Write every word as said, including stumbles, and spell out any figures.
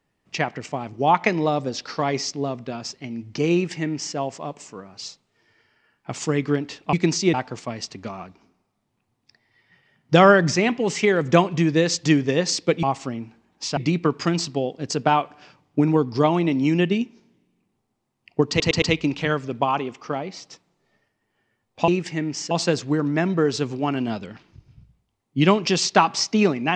chapter five. Walk in love as Christ loved us and gave himself up for us. A fragrant, you can see a sacrifice to God. There are examples here of don't do this, do this, but offering. So a deeper principle, it's about when we're growing in unity, we're t- t- taking care of the body of Christ. Paul gave himself, says we're members of one another. You don't just stop stealing. That's